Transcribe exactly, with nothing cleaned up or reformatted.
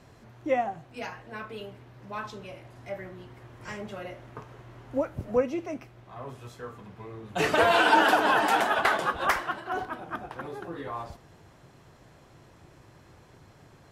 Yeah. Yeah, not being, watching it every week. I enjoyed it. What What did you think? I was just here for the booze. It was pretty awesome.